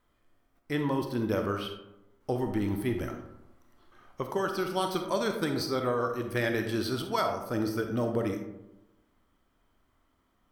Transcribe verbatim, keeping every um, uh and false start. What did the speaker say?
in most endeavors over being female. Of course, there's lots of other things that are advantages as well, things that nobody